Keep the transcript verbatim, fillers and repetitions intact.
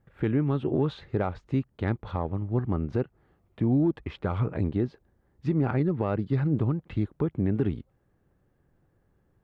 فلمہِ منز اوس حراستی کیمپ ہاون وول منظر تیوٗت اشتعال انگیز زِ مےٚ آیہِ نہٕ واریاہن دۄہن ٹھیک پٲٹھۍ نیندرٕے۔